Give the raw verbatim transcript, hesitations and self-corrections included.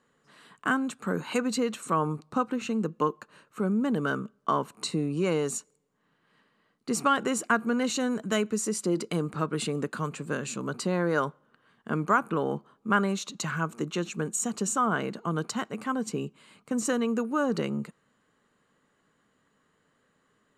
and prohibited from publishing the book for a minimum of two years. Despite this admonition, they persisted in publishing the controversial material, and Bradlaugh managed to have the judgment set aside on a technicality concerning the wording